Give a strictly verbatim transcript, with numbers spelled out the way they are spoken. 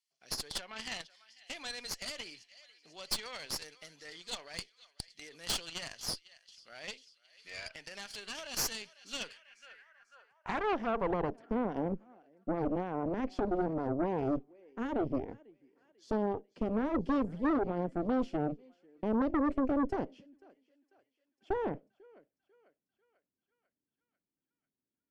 I stretch out my hand. Hey, my name is Eddie. What's yours? And, and there you go, right? The initial yes, right? Yeah. And then after that, I say, look, I don't have a lot of time right now. I'm actually on my way out of here. So can I give you my information and maybe we can get in touch? Sure.